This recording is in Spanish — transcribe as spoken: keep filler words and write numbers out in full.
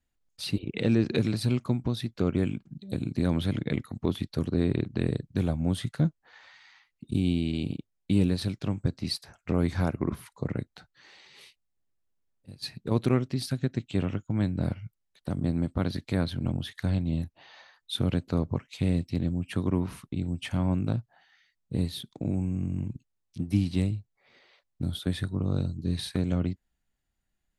Sí, él es, él es el compositor y el, el, digamos, el, el compositor de, de, de la música y, y él es el trompetista, Roy Hargrove, correcto. Ese. Otro artista que te quiero recomendar, que también me parece que hace una música genial, sobre todo porque tiene mucho groove y mucha onda, es un D J, no estoy seguro de dónde es él ahorita.